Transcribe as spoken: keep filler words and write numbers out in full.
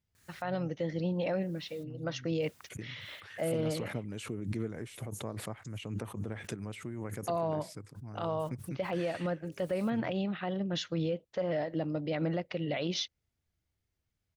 فعلا بتغريني قوي المشاوي المشويات. اوكي. في ناس اه واحنا بنشوي بتجيب العيش تحطه على الفحم عشان تاخد ريحة المشوي وبعد كده تاكل العيش اه ذاته. آه. آه، دي حقيقة. ما انت دايما اي محل مشويات آه، لما بيعمل لك العيش